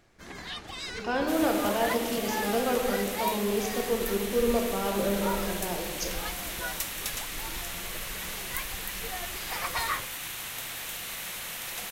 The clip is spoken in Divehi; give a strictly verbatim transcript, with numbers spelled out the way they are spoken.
ޤާނޫނަށް ބަލާތަކީވެސް މުޅަނގަޅު ކަންތަކަމުން މީސްތަކުން ދުރުކުރުމަށް ބާރު އެޅުމަށް ކަނޑާވެއްޖެ